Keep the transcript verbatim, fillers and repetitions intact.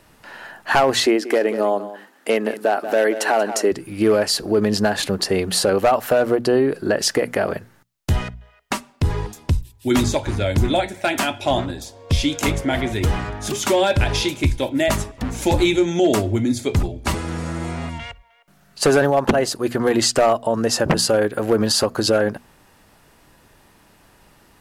how she is getting on in that very talented U S women's national team. So without further ado, let's get going. Women's Soccer Zone would like to thank our partners, She Kicks magazine. Subscribe at she kicks dot net for even more women's football. So there's only one place that we can really start on this episode of Women's Soccer Zone.